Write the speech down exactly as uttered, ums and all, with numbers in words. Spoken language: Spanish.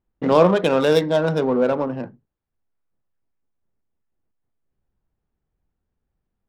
enorme que no le den ganas de volver a manejar.